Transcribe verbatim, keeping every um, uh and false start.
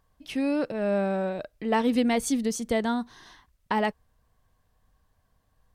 que euh, l'arrivée massive de citadins à la